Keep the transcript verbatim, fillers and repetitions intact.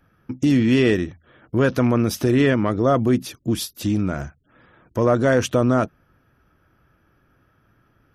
И верь, в этом монастыре могла быть Устина. Полагаю, что она